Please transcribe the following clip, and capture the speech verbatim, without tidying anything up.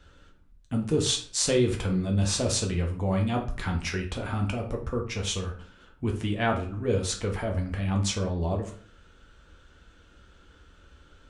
and this saved him the necessity of going up country to hunt up a purchaser, with the added risk of having to answer a lot of